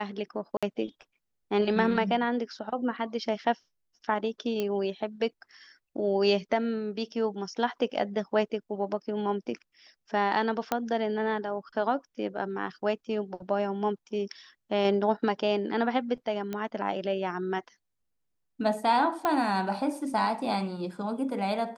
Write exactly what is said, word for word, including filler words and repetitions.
اهلك واخواتك. يعني مهما كان مم. عندك صحاب محدش هيخاف عليكي ويحبك ويهتم بيكي وبمصلحتك قد اخواتك وباباكي ومامتك. فانا بفضل ان انا لو خرجت يبقى مع اخواتي وبابايا ومامتي. آه، نروح مكان. انا بحب التجمعات العائلية عامة. بس عارفة، أنا بحس ساعات يعني خروجة العيلة